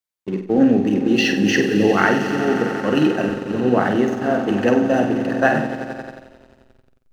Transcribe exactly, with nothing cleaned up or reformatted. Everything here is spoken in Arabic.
تليفون وبي بيش بيشوف اللي هو عايزه بالطريقة اللي هو عايزها، بالجودة، بالكفاءة.